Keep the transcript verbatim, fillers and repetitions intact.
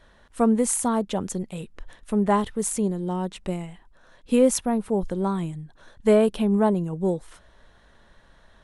From this side jumped an ape, from that was seen a large bear. Here sprang forth a lion, there came running a wolf.